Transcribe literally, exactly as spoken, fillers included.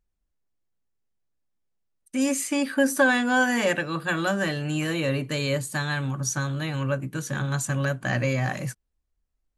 Sí, sí, justo vengo de recogerlos del nido y ahorita ya están almorzando y en un ratito se van a hacer la tarea.